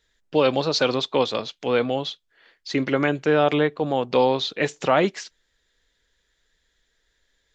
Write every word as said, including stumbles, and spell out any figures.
podemos hacer dos cosas. Podemos simplemente darle como dos strikes